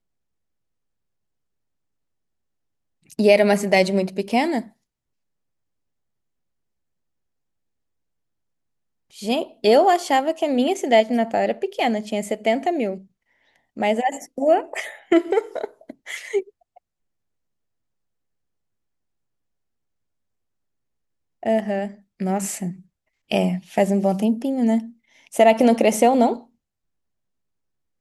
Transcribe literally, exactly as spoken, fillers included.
E era uma cidade muito pequena? Gente, eu achava que a minha cidade natal era pequena, tinha setenta mil. Mas a sua. Aham. Nossa. É, faz um bom tempinho, né? Será que não cresceu, não?